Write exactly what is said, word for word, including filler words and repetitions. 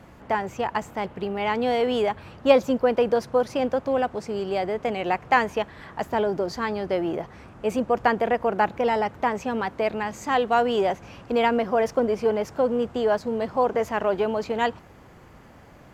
lactancia hasta el primer año de vida y el cincuenta y dos por ciento tuvo la posibilidad de tener lactancia hasta los dos años de vida. Es importante recordar que la lactancia materna salva vidas, genera mejores condiciones cognitivas, un mejor desarrollo emocional.